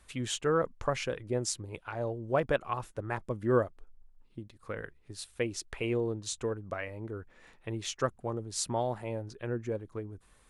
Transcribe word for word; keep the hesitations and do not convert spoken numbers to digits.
If you stir up Prussia against me, I'll wipe it off the map of Europe, he declared, his face pale and distorted by anger, and he struck one of his small hands energetically with